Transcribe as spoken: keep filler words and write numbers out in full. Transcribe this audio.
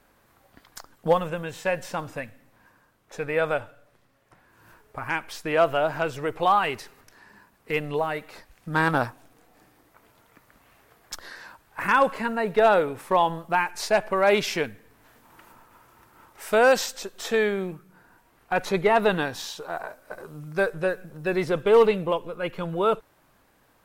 One of them has said something to the other. Perhaps the other has replied in like manner. How can they go from that separation first to a togetherness uh, that, that, that is a building block that they can work